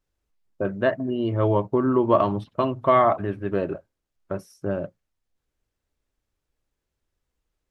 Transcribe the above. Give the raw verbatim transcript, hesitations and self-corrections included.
صدقني هو كله بقى مستنقع للزبالة. بس